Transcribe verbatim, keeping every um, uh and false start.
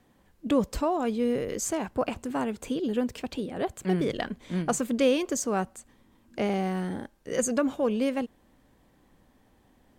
Då tar ju Säpo ett varv till runt kvarteret med mm. bilen. Mm. Alltså för det är inte så att... Eh, alltså de håller ju väl...